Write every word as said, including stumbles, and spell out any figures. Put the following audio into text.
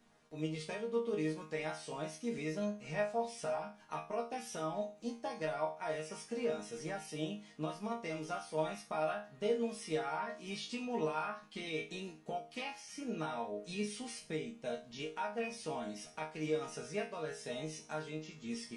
O Ministério do Turismo tem ações que visam reforçar a proteção integral a essas crianças. E assim, nós mantemos ações para denunciar e estimular que em qualquer sinal e suspeita de agressões a crianças e adolescentes, a gente diz que